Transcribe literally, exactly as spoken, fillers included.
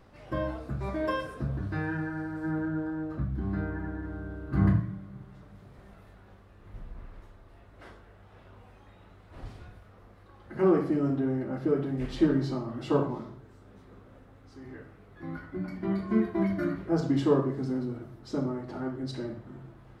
I kind of like feeling doing. I feel like doing a cheery song, a short one. See here. It has to be short because there's a semi-time constraint.